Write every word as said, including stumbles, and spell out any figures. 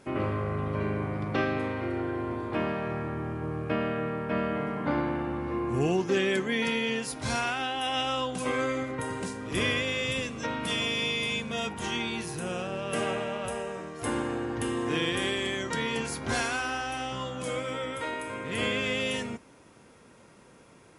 Oh, there is power in the name of Jesus. There is power in